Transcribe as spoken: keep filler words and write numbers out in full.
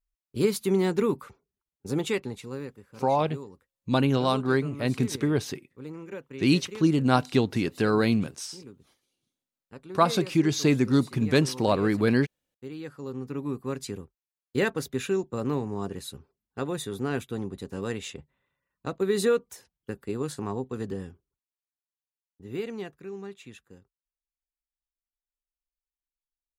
Есть у меня друг, замечательный человек и хороший биолог. Money laundering, and conspiracy. They each pleaded not guilty at their arraignments. Prosecutors say the group convinced lottery winners. Переехала на другую квартиру. Я поспешил по новому адресу. Авось узнаю что-нибудь о товарище. А повезет, так и его самого повидаю. Дверь мне открыл мальчишка.